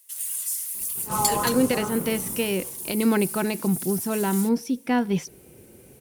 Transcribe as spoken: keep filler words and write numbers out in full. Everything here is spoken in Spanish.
Algo interesante es que Ennio Morricone compuso la música de